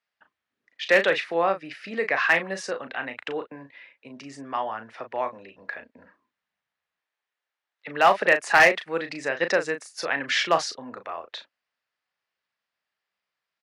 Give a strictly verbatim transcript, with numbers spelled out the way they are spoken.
Stellt euch vor, wie viele Geheimnisse und Anekdoten in diesen Mauern verborgen liegen könnten. Im Laufe der Zeit wurde dieser Rittersitz zu einem Schloss umgebaut.